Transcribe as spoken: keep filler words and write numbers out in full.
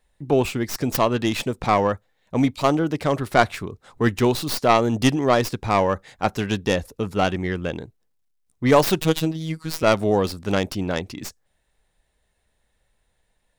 Bolsheviks' consolidation of power, and we ponder the counterfactual, where Joseph Stalin didn't rise to power after the death of Vladimir Lenin. We also touch on the Yugoslav wars of the nineteen nineties.